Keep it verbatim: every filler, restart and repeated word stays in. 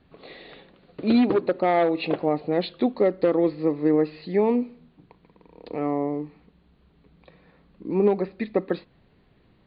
И вот такая очень классная штука. Это розовый лосьон. Много спирта.